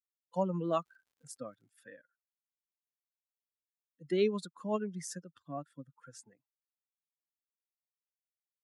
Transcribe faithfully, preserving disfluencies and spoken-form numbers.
call him luck, and start him fair. The day was accordingly set apart for the christening.